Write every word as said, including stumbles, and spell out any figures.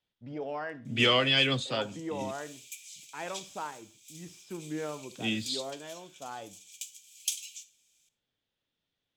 Bjorn. Bjorn Ironside. É Bjorn Ironside. Isso mesmo, cara. Isso. Bjorn Ironside.